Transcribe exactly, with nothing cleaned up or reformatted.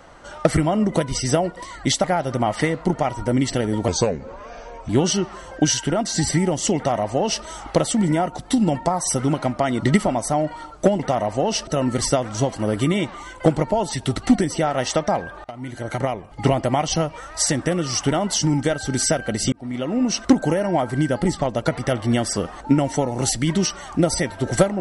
afirmando que a decisão está carregada de má-fé por parte da Ministra da Educação. E hoje, os estudantes decidiram soltar a voz para sublinhar que tudo não passa de uma campanha de difamação contra a voz da Universidade Lusófona da Guiné, com propósito de potenciar a estatal. Amílcar Cabral. Durante a marcha, centenas de estudantes no universo de cerca de cinco mil alunos percorreram a avenida principal da capital guineense. Não foram recebidos na sede do governo.